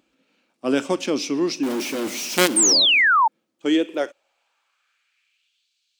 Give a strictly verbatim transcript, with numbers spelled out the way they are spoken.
Ale chociaż różnią się w szczegółach, to jednak